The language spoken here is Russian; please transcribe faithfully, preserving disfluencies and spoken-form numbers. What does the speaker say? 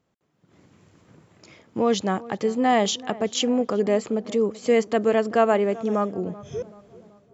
Можно, а ты знаешь, а почему когда я смотрю все я с тобой разговаривать не могу